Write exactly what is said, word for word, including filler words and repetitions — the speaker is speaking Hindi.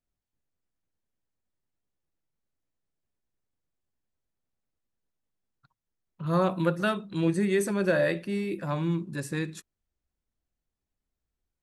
हाँ मतलब मुझे ये समझ आया है कि हम जैसे